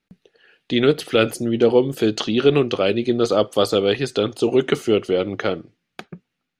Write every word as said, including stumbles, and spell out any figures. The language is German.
Die Nutzpflanzen wiederum filtrieren und reinigen das Abwasser, welches dann zurückgeführt werden kann.